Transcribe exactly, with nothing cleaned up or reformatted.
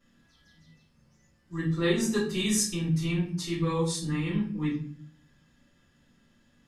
Replace the T's in Tim Tebow's name with